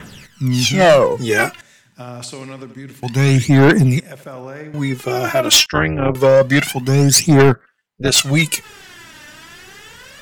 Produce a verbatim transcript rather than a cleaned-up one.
Mm-hmm. So, yeah. Uh, so another beautiful day here in the F L A. We've uh, had a string of uh, beautiful days here this week.